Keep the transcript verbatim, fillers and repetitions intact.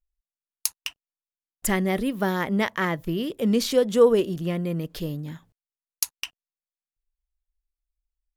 Tana River na Athi nicio njũĩ iria nene Kenya.